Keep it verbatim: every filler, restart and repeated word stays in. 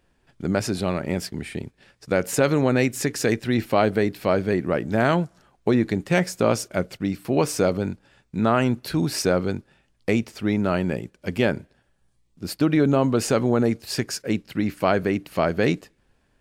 the message on our answering machine. So that's seven one eight, six eight three, five eight five eight right now, or you can text us at three four seven, nine two seven, eight three nine eight. Again, the studio number is seven one eight, six eight three, five eight five eight.